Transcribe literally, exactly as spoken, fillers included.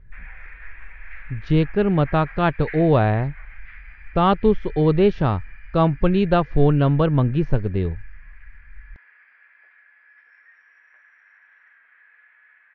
जेकर मता घट्ट होआ ऐ, तां तुस ओह्दे शा कंपनी दा फोन नंबर मंगी सकदे ओ।